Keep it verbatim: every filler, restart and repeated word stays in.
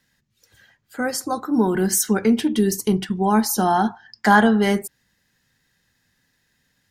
First locomotives were introduced into Warsaw, Katowice,